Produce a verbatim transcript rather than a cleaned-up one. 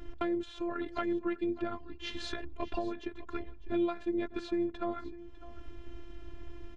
I am sorry, I am breaking down, she said, apologetically, and laughing at the same time.